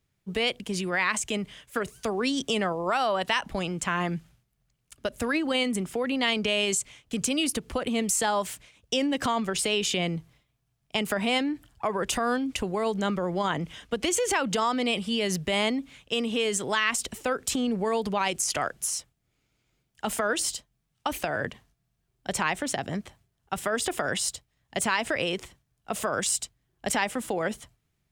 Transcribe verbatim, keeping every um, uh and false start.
bit because you were asking for three in a row at that point in time. But three wins in forty-nine days continues to put himself in the conversation. And for him, a return to world number one. But this is how dominant he has been in his last thirteen worldwide starts. A first, a third, a tie for seventh, a first, a first, a tie for eighth, a first, a tie for fourth,